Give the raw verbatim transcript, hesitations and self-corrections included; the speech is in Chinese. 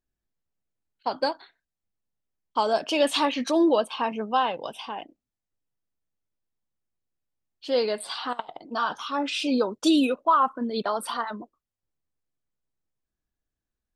好的，好的，这个菜是中国菜是外国菜呢？这个菜，那它是有地域划分的一道菜吗？